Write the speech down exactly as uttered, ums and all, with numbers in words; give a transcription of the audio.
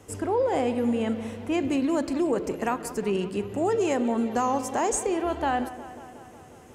Skrulējumiem tie bija ļoti, ļoti raksturīgi poļiem un daudz taisīrotājiem.